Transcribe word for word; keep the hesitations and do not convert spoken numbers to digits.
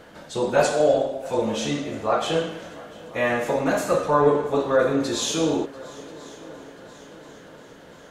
So that's all for the machine introduction. And for the next part, what we're going to show